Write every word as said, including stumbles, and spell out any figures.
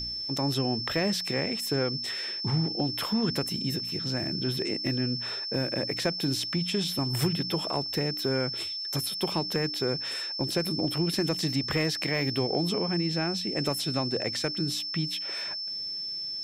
dan zo'n prijs krijgt, uh, hoe ontroerd dat die iedere keer zijn. Dus in hun uh, acceptance speeches, dan voel je toch altijd uh, dat ze toch altijd uh, ontzettend ontroerd zijn dat ze die prijs krijgen door onze organisatie en dat ze dan de acceptance speech